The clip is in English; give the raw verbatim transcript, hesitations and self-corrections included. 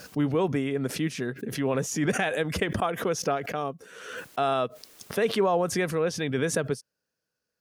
we will be in the future. If you want to see that, m k podquest dot com. Uh, thank you all once again for listening to this episode.